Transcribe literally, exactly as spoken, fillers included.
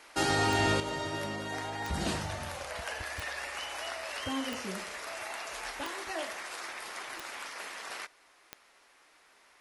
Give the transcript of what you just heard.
Dankeschön. Danke.